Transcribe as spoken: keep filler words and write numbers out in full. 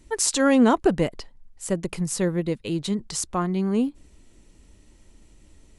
"That's stirring up a bit," said the conservative agent despondingly.